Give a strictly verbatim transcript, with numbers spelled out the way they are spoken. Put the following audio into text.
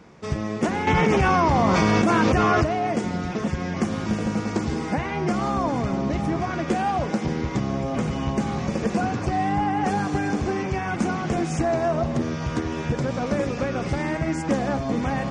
Hang on, my darling. Hang on, if you want to go. But everything else on the shelf. With a little bit of fanny stuff, you might